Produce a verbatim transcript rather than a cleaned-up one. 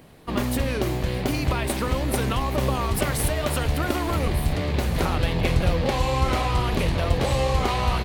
He buys drones and all the bombs. Our sales are through the roof. Come and get the war on, get the war on.